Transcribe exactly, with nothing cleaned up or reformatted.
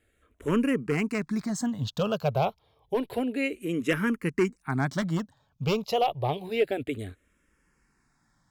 Phone ᱨᱮ bank application install ᱟᱠᱟᱫᱟ ᱩᱱ ᱠᱷᱚᱱ ᱜᱮ ᱤᱧ ᱡᱟᱦᱟᱱ ᱠᱟᱹᱴᱤᱡ ᱟᱱᱟᱴ ᱞᱟᱹᱜᱤᱫ ᱵᱮᱝᱠ ᱪᱟᱞᱟᱜ ᱵᱟᱝ ᱦᱩᱭ ᱟᱠᱟᱱ ᱛᱤᱧᱟ ᱾